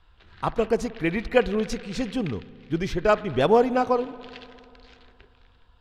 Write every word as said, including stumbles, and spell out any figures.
আপনার কাছে credit card রয়েছে কিসের জন্য, যদি সেটা আপনি ব্যবহারই না করেন?